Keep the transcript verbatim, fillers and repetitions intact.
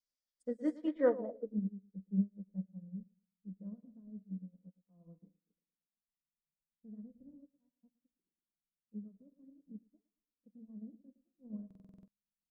Does this feature omit the need for student professional needs? We don't advise using it with all of these features. So that is going to look at we will be assigned each. If you have any questions, you want to